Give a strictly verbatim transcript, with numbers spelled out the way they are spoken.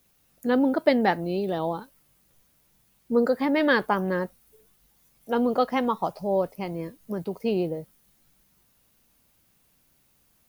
แล้วมึงก็เป็นแบบนี้อีกแล้วอะมึงก็แค่ไม่มาตามนัดแล้วมึงก็แค่มาขอโทษแค่เนี้ยเหมือนทุกทีเลย